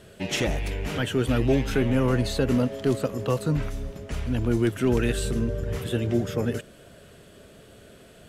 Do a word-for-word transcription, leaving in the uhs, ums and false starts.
Check. Make sure there's no water in there or any sediment built up the bottom, and then we withdraw this, and if there's any water on it